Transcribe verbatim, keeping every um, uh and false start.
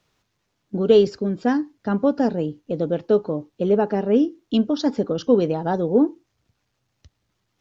Gure hizkuntza kanpotarrei edo bertoko elebakarrei inposatzeko eskubidea badugu?